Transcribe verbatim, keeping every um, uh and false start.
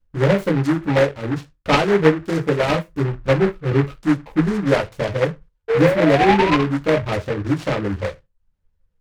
यह संगीतमय अंश काले धन के खिलाफ प्रमुख रुख की खुली व्याख्या है, जिसमें नरेंद्र मोदी का भाषण भी शामिल है।